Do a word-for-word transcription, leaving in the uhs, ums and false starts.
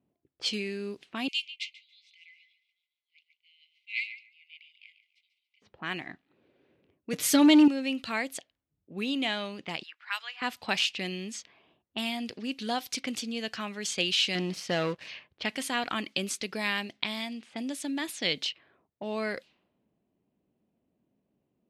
to finding each planner. With so many moving parts, we know that you probably have questions, and we'd love to continue the conversation. So check us out on Instagram and send us a message, or